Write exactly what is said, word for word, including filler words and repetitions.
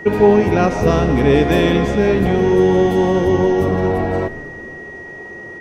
cuerpo y la sangre del Señor.